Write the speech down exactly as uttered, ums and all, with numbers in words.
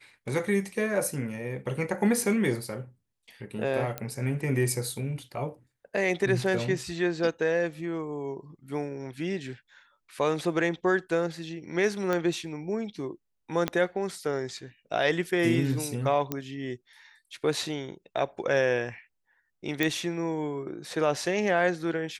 Mas eu acredito que é assim, é para quem tá começando mesmo, sabe? Pra quem tá É, começando a entender esse assunto e tal. é interessante que Então, esses dias eu até vi, o- vi um vídeo falando sobre a importância de, mesmo não investindo muito, manter a constância. Aí ele fez sim, um sim. cálculo de, tipo assim, a- é, investindo, sei lá, cem reais durante